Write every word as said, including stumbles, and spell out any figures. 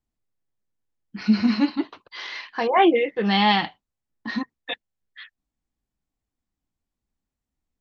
早いですね。